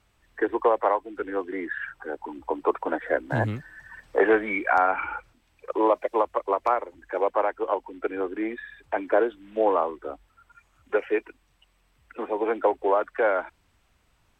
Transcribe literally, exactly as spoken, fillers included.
que és el que va parar el contenidor gris, que com, com tots coneixem. Eh? Uh-huh. És a dir, uh, la, la, la part que va parar el contenidor gris encara és molt alta. De fet, nosaltres hem calculat que